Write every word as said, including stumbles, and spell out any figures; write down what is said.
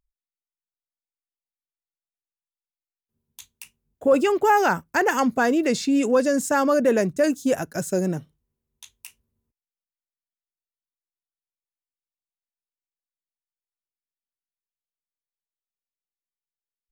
Kogin Kwara ana amfani da shi wajen samar da lantarki a ƙasar nan.